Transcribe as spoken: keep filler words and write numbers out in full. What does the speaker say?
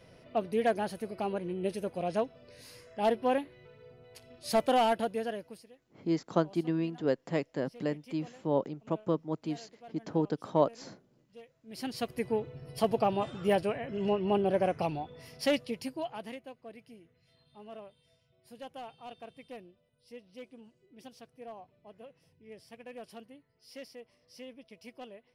अब दुईटा गाँ साथी को काम नियोजित करा जाऊ तार पर सत्रह आठ दुई हजार इक्कीस रे He is continuing to attack the plaintiff for improper motives, he told the courts. Mission शक्ति को सब काम दिया जो मनरेगा काम से चिट्ठी को आधारित करिकी हमर सुजाता आर कार्तिकेयन से जे कि मिशन शक्ति रो ये सेक्रेटरी अछंती से से से भी चिट्ठी कले